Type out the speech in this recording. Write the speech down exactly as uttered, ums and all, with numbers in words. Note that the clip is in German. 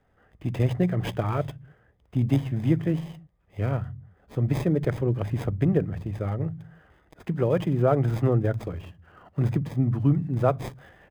Die Technik am Start, die dich wirklich, ja, so ein bisschen mit der Fotografie verbindet, möchte ich sagen. Es gibt Leute, die sagen, das ist nur ein Werkzeug. Und es gibt diesen berühmten Satz,